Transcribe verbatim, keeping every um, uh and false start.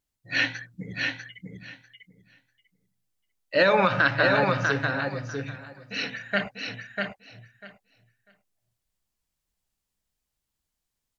É uma É uma área, área.